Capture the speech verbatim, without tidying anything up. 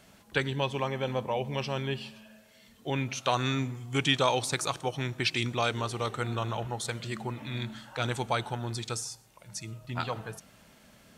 denke ich mal, so lange werden wir brauchen wahrscheinlich. Und dann wird die da auch sechs, acht Wochen bestehen bleiben. Also da können dann auch noch sämtliche Kunden gerne vorbeikommen und sich das reinziehen, die nicht ah. auf dem Fest sind.